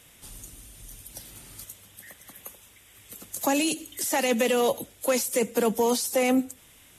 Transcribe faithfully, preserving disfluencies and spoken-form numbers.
Quali sarebbero queste proposte?